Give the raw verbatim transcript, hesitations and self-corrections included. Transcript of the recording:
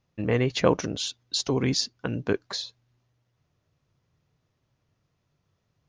in many children's stories and books.